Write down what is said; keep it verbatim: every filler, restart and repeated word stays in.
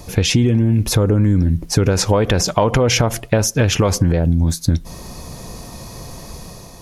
verschiedenen Pseudonymen, so dass Reuters Autorschaft erst erschlossen werden musste.